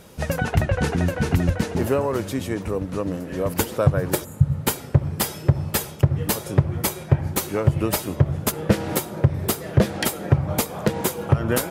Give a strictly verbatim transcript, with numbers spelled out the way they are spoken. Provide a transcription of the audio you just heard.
If I want to teach you drum drumming, you have to start like this. Nothing. Just those two. And then